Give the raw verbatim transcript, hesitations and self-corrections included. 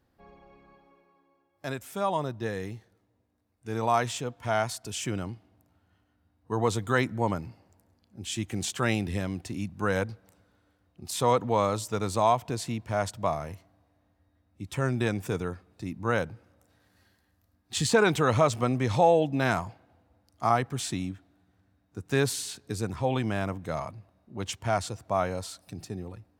And it fell on a day that Elisha passed to Shunem, where was a great woman, and she constrained him to eat bread. And so it was that as oft as he passed by, he turned in thither to eat bread. She said unto her husband, Behold now, I perceive that this is an holy man of God, which passeth by us continually.